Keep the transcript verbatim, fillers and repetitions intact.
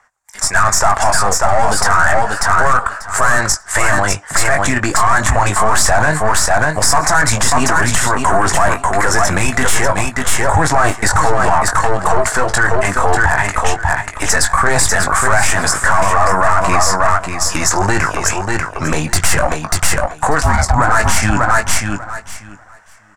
It's non-stop hustle all the time. All the time. Work, friends, family, expect you to be on twenty-four seven. Well, sometimes you just need to reach for a Coors Light because it's made to chill. Coors Light is cold is cold, cold filtered and cold packaged. It's as crisp and refreshing as the Colorado Rockies. It is literally made to chill. Made to chill. Coors Light, I chew, I chew.